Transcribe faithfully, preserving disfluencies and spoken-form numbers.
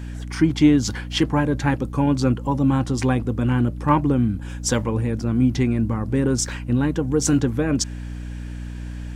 treaties, shipwriter type accords, and other matters like the banana problem. Several heads are meeting in Barbados in light of recent events.